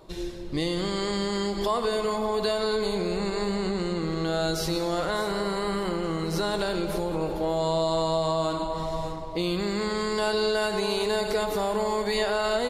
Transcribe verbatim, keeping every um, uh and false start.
من قبل هدى للناس وأنزل الفرقان إن الذين كفروا بآيات